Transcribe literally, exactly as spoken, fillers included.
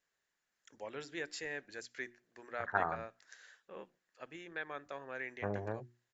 Bowlers भी अच्छे हैं, जसप्रीत बुमराह आपने हाँ। कहा, तो अभी मैं मानता हूँ हमारे इंडियन टीम हम्म। टॉप